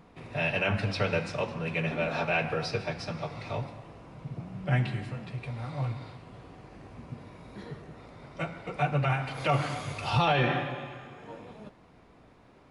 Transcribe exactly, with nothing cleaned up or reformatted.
Uh, and I'm concerned that's ultimately going to have, have adverse effects on public health. Thank you for taking that on. At the back, Doug. Hi.